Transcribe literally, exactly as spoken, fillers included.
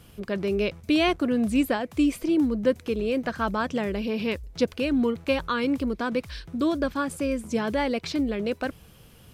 कर देंगे। पियर नकुरुनजीजा तीसरी मुद्दत के लिए इंतखाबात लड़ रहे हैं, जबकि मुल्क के आइन के मुताबिक दो दफा से ज्यादा इलेक्शन लड़ने पर